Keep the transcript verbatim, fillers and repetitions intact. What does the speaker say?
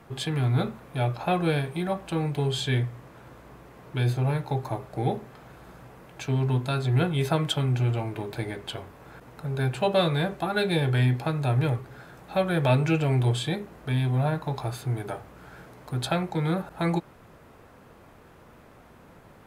치면은 약 하루에 일억 정도씩 매수를 할 것 같고, 주로 따지면 이, 삼천 주 정도 되겠죠. 근데 초반에 빠르게 매입한다면 하루에 만 주 정도씩 매입을 할 것 같습니다. 그 창구는 한국